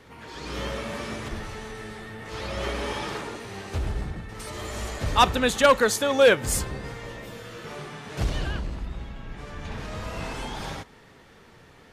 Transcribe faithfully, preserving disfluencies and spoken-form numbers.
Optimus Joker still lives.